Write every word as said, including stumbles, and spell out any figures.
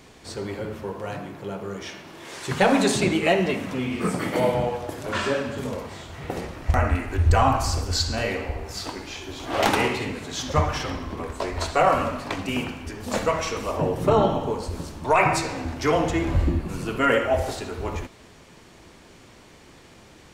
So we hope for a brand new collaboration. So can we just see the ending, please, of Dead to Loss? Apparently, the dance of the snails, which is creating the destruction of the experiment, indeed the destruction of the whole film. Of course, it's bright and jaunty. It's the very opposite of what you